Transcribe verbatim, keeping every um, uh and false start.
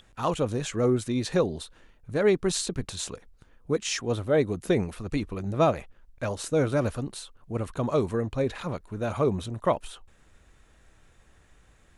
Out of this rose these hills, very precipitously, which was a very good thing for the people in the valley, else those elephants would have come over and played havoc with their homes and crops.